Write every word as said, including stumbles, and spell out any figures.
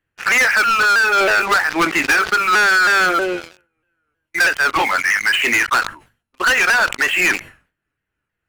صحيح الواحد وانتداب الناس هذوما اللي ماشيين يقاتلوا صغيرات ماشيين